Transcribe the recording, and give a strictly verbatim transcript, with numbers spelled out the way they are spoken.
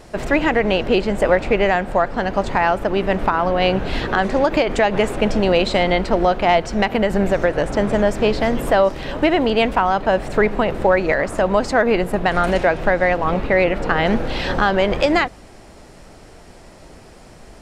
Of three hundred eight patients that were treated on four clinical trials that we've been following um, to look at drug discontinuation and to look at mechanisms of resistance in those patients. So we have a median follow-up of three point four years. So most of our patients have been on the drug for a very long period of time. Um, and in that